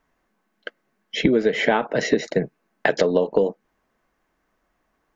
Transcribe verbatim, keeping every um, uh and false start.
She was a shop assistant at the local